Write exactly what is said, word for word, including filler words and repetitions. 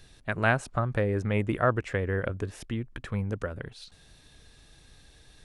At last Pompey is made the arbitrator of the dispute between the brothers.